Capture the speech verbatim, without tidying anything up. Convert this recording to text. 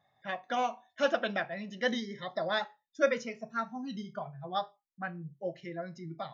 ครับก็ถ้าจะเป็นแบบนั้นจริงๆก็ดีครับแต่ว่าช่วยไปเช็คสภาพห้องให้ดีก่อนนะครับว่ามันโอเคแล้วจริงๆหรือเปล่า